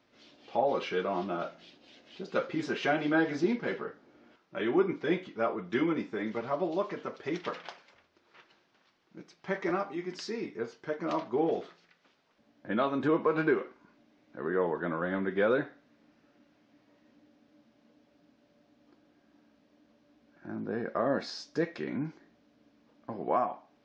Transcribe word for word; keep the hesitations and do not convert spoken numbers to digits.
polish it on that, just a piece of shiny magazine paper. Now you wouldn't think that would do anything, but have a look at the paper. It's picking up, you can see, it's picking up gold. Ain't nothing to it but to do it. There we go, we're going to ring them together. And they are sticking. Oh wow,